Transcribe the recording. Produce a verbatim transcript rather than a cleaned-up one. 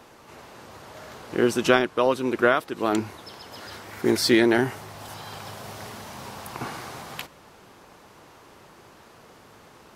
Here's the giant Belgium, the grafted one. You can see in there.